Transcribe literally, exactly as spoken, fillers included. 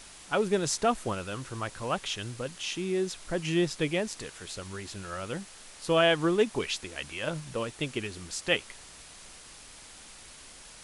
I was going to stuff one of them for my collection, but she is prejudiced against it for some reason or other, so I have relinquished the idea, though I think it is a mistake.